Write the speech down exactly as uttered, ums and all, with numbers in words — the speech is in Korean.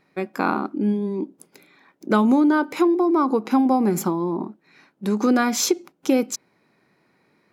뭐랄까, 음, 너무나 평범하고 평범해서 누구나 쉽게